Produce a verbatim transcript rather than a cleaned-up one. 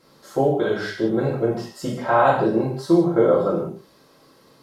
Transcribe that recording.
Vogelstimmen und Zikaden zuhören.